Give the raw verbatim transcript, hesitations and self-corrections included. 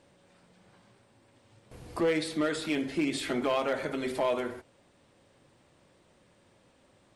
Grace, mercy, and peace from God our Heavenly Father